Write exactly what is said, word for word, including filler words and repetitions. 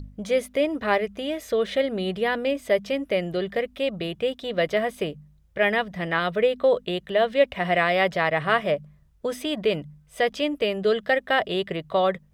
जिस दिन भारतीय सोशल मीडिया में सचिन तेंदुलकर के बेटे की वजह से, प्रणव धनावड़े को एकलव्य ठहराया जा रहा है, उसी दिन, सचिन तेंदुलकर का एक रिकॉर्ड